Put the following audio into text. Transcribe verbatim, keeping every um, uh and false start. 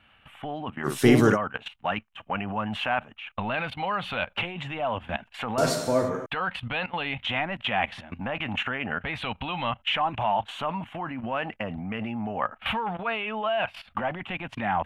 full of your, your favorite artists like twenty-one Savage, Alanis Morissette, Cage the Elephant, Celeste Barber, Dierks Bentley, Janet Jackson, Meghan Trainor, Peso Pluma, Sean Paul, Sum forty-one, and many more for way less. Grab your tickets now